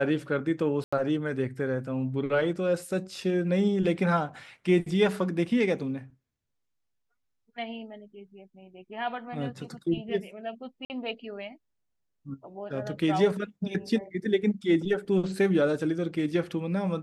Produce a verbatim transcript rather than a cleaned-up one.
तारीफ कर दी तो वो सारी मैं देखते रहता हूँ। बुराई तो ऐसा सच नहीं, लेकिन हाँ, केजीएफ देखी है क्या तुमने? नहीं, मैंने केजीएफ नहीं देखी। हाँ, बट मैंने अच्छा, उसकी तो कुछ चीजें केजीएफ, दे- मतलब कुछ सीन देखे हुए हैं। तो वो अच्छा, तो ज्यादा केजीएफ क्राउड वन मुझे सीन अच्छी में। लगी थी, लेकिन केजीएफ टू उससे भी ज्यादा चली। तो केजीएफ टू में ना,